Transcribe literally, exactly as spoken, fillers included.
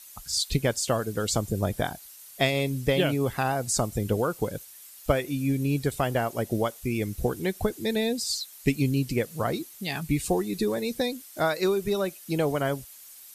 to get started or something like that. And then yeah. you have something to work with. But you need to find out like what the important equipment is that you need to get right yeah. before you do anything. Uh, it would be like, you know, when I